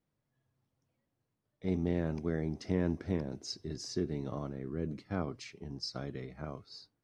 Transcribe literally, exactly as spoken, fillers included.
A man wearing tan pants is sitting on a red couch inside a house.